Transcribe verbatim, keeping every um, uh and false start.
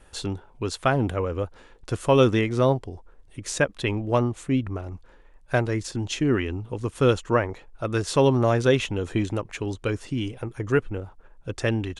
Person was found, however, to follow the example, excepting one freedman and a centurion of the first rank, at the solemnization of whose nuptials both he and Agrippina attended.